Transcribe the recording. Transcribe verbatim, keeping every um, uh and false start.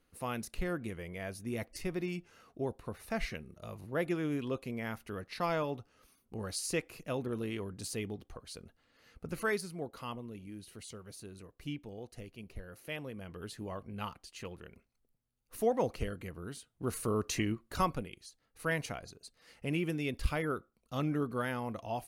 defines caregiving as the activity or profession of regularly looking after a child or a sick, elderly, or disabled person. But the phrase is more commonly used for services or people taking care of family members who are not children. Formal caregivers refer to companies, franchises, and even the entire underground off